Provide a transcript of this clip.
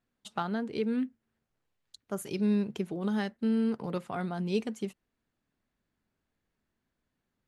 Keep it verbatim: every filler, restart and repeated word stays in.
spannend eben, dass eben Gewohnheiten oder vor allem auch negative